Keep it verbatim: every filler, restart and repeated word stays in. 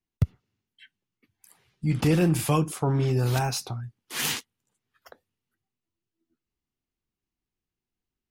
You didn't vote for me the last time.